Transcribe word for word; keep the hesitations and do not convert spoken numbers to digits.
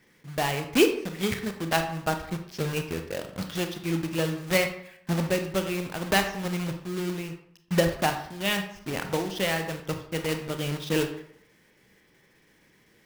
בעייתי, צריך נקודת מבט חיצונית יותר. אני חושבת שכאילו בגלל זה הרבה דברים, הרבה הסימונים נפלו לי דווקא אחרי הצפייה. ברור שהיה גם תוך כדי דברים של